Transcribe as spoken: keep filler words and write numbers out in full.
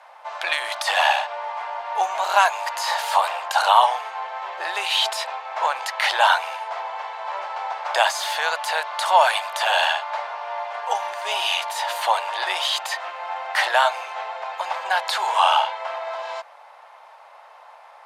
Blüte, umrankt von Traum, Licht und Klang. Das vierte träumte, umweht von Licht, Klang und Natur.